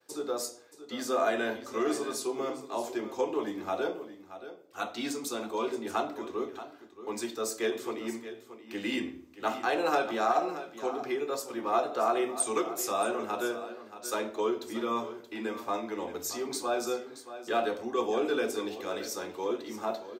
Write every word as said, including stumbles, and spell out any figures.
dass dieser eine größere Summe auf dem Konto liegen hatte, hat diesem sein Gold in die Hand gedrückt und sich das Geld von ihm geliehen. Nach eineinhalb Jahren konnte Peter das private Darlehen zurückzahlen und hatte sein Gold wieder in Empfang genommen. Beziehungsweise, ja, der Bruder wollte letztendlich gar nicht sein Gold. Ihm hat